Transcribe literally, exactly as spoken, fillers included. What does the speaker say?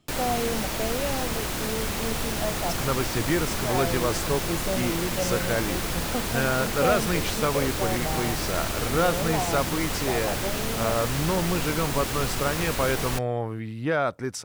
Новосибирск, Владивосток и Сахалин. Разные часовые пояса, разные события, но мы живем в одной стране, поэтому я от лица